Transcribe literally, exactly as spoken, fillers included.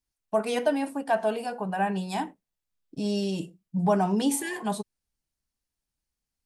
porque yo también fui católica cuando era niña y, bueno, misa, nosotros